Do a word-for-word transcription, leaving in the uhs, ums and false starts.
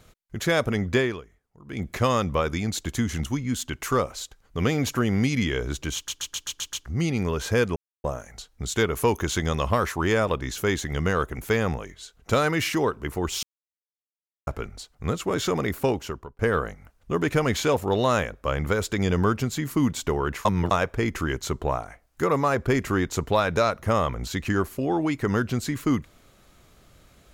It's happening daily. We're being conned by the institutions we used to trust. The mainstream media is just meaningless headlines instead of focusing on the harsh realities facing American families. Time is short before happens, and that's why so many folks are preparing. They're becoming self-reliant by investing in emergency food storage from My Patriot Supply. Go to my patriot supply dot com and secure four-week emergency food